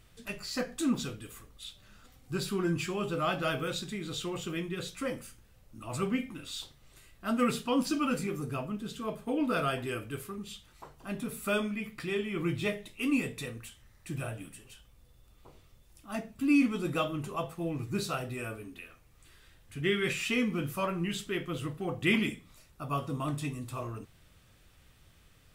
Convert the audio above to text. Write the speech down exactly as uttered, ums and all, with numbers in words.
acceptance of difference. This rule ensures that our diversity is a source of India's strength, not a weakness. And the responsibility of the government is to uphold that idea of difference and to firmly, clearly reject any attempt to dilute it. I plead with the government to uphold this idea of India. Today we are shamed when foreign newspapers report daily about the mounting intolerance.